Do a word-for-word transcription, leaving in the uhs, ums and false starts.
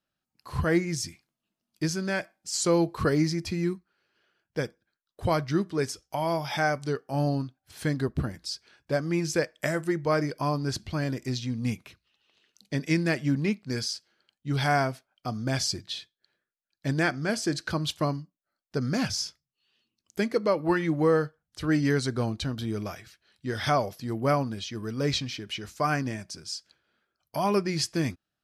Crazy. Isn't that so crazy to you? That quadruplets all have their own fingerprints. That means that everybody on this planet is unique. And in that uniqueness, you have a message. And that message comes from the mess. Think about where you were three years ago in terms of your life, your health, your wellness, your relationships, your finances, all of these things.